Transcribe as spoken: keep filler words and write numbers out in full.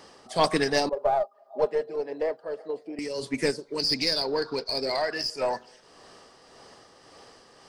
talking to them about what they're doing in their personal studios, because once again, I work with other artists, so